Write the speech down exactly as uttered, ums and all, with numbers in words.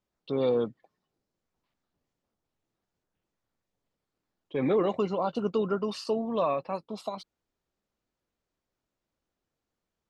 对。对，没有人会说：“啊，这个豆汁儿都馊了，它都发